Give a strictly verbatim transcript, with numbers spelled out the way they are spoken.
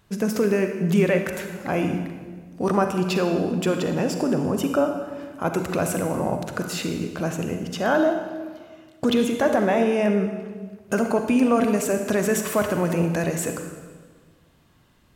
Destul de direct. Ai urmat liceul Georgenescu de muzică, atât clasele unu opt cât și clasele liceale. Curiozitatea mea e, pentru copiilor le se trezesc foarte multe interese.